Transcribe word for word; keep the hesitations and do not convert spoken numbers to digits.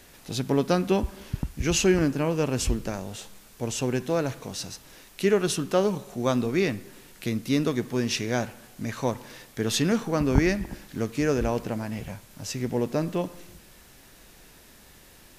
Entonces, por lo tanto, yo soy un entrenador de resultados, por sobre todas las cosas. Quiero resultados jugando bien, que entiendo que pueden llegar mejor. Pero si no es jugando bien, lo quiero de la otra manera. Así que, por lo tanto,